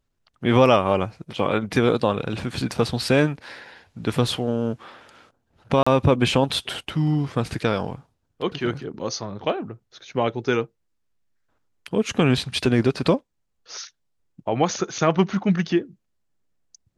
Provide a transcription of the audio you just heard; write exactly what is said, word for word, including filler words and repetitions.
Mais voilà, voilà. Genre, elle était, attends, elle le faisait de façon saine, de façon pas, pas méchante, tout, tout, enfin, c'était carré, en vrai. C'était Ok, carré. ok, bah c'est incroyable ce que tu m'as raconté là. Oh, tu connais, c'est une petite anecdote, c'est toi? Alors moi, c'est c'est un peu plus compliqué.